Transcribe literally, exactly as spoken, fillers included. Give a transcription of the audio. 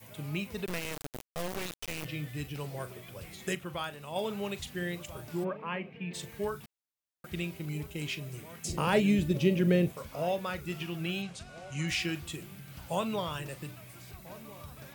to meet the demands of an always changing digital marketplace. They provide an all-in-one experience for your I T support, marketing, communication needs. I use the Ginger Men for all my digital needs. You should too. Online at the